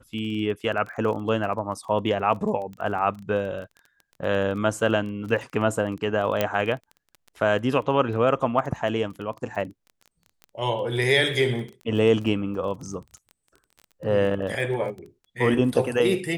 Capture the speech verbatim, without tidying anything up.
في في العاب حلوه اونلاين العبها مع اصحابي، العاب رعب، العاب آه، آه، مثلا ضحك مثلا كده او اي حاجه. فدي تعتبر الهوايه رقم واحد حاليا في الوقت الحالي، اه، اللي هي الجيمنج. اللي هي الجيمنج. اه بالظبط. مم، آه، حلو قوي. قول لي انت طب كده ايه ايه. تاني